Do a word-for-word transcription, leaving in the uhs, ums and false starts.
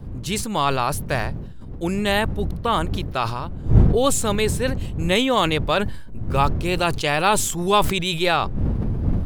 जिस माल आस्तै उ'न्नै भुगतान कीता हा, ओह् समें सिर नेईं औने पर गाह्कै दा चेह्‌रा सूहा फिरी गेआ।